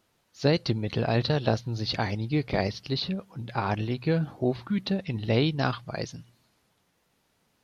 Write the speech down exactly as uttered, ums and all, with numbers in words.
Seit dem Mittelalter lassen sich einige geistliche und adelige Hofgüter in Ley nachweisen.